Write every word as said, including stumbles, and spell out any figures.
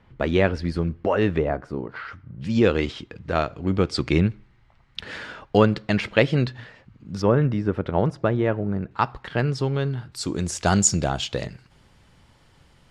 Barriere ist wie so ein Bollwerk, so schwierig da rüber zu gehen. Und entsprechend sollen diese Vertrauensbarrierungen Abgrenzungen zu Instanzen darstellen.